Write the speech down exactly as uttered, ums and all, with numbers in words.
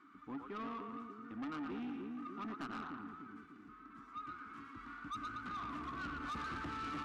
Pollo, emanaldi honetara.